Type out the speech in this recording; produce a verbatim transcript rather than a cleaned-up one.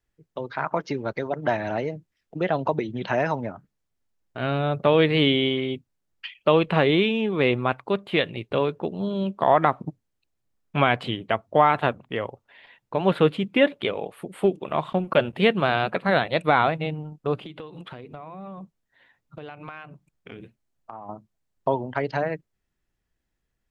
Tôi khá khó chịu về cái vấn đề đấy, không biết ông có bị như thế không nhở? Ờ, tôi thì tôi thấy về mặt cốt truyện thì tôi cũng có đọc, mà chỉ đọc qua thật, kiểu có một số chi tiết kiểu phụ phụ nó không cần thiết mà các tác giả nhét vào ấy, nên đôi khi tôi cũng thấy nó hơi lan man. Ừ. Ờ, tôi cũng thấy thế.